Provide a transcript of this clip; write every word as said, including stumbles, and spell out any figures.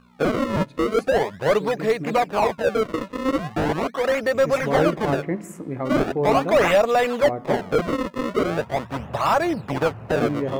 বরবুক ହେଇଥିବା ଫ୍ଲାଇଟ୍ ବନ୍ଦ କରେଇ ଦେବେ ବୋଲି ଜାଣିଥିଲେ। ବରଙ୍କ ଏୟାରଲାଇନର ଭାରି ବିରକ୍ତ